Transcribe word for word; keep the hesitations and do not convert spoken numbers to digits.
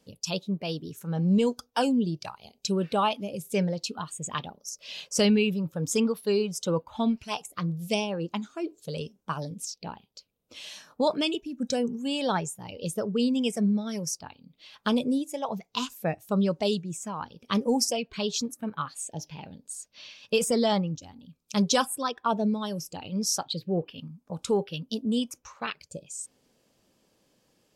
you know, taking baby from a milk-only diet to a diet that is similar to us as adults. So moving from single foods to a complex and varied and hopefully balanced diet. What many people don't realise, though, is that weaning is a milestone and it needs a lot of effort from your baby's side and also patience from us as parents. It's a learning journey. And just like other milestones, such as walking or talking, it needs practice.